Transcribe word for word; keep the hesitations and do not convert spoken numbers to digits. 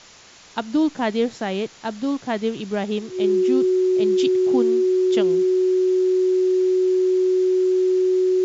Abdul Kadir Syed, Abdul Kadir Ibrahim, and Ju and Jit Koon Ch'ng.